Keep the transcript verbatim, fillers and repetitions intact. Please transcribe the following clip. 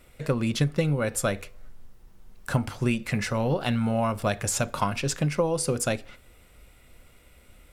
like a Legion thing where it's like complete control and more of like a subconscious control. So it's like